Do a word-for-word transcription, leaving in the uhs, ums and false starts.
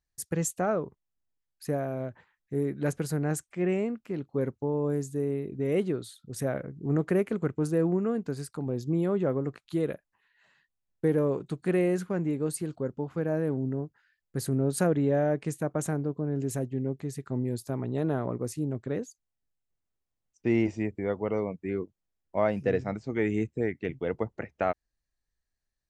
es prestado. O sea, eh, las personas creen que el cuerpo es de, de ellos. O sea, uno cree que el cuerpo es de uno, entonces como es mío, yo hago lo que quiera. Pero tú crees, Juan Diego, si el cuerpo fuera de uno, pues uno sabría qué está pasando con el desayuno que se comió esta mañana o algo así, ¿no crees? Sí, sí, estoy de acuerdo contigo. Ah, Sí. interesante eso que dijiste, que el cuerpo es prestado.